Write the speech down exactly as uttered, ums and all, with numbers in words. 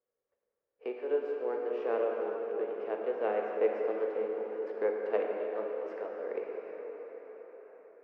He could have sworn the shadow moved, but he kept his eyes fixed on the table, his grip tightening on his cutlery.